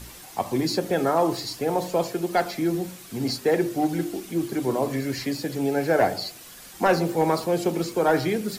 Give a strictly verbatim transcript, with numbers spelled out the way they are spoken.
A Polícia Penal, o Sistema Socioeducativo, Ministério Público e o Tribunal de Justiça de Minas Gerais. Mais informações sobre os foragidos